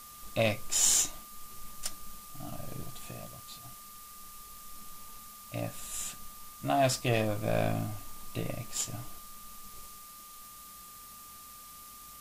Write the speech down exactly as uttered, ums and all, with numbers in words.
X. Ja, jag har gjort fel också. F. Nej, jag skrev eh, dx, ja.